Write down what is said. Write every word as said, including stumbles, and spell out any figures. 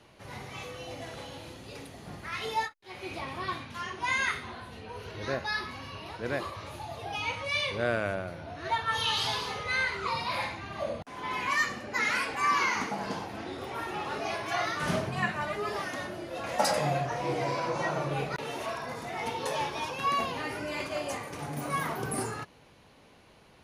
Dedek, dedek. Nah.